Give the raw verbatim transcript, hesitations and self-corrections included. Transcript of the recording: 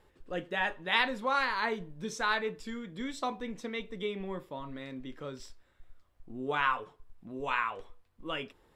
Like, that, that is why I decided to do something to make the game more fun, man, because, wow, wow. Like,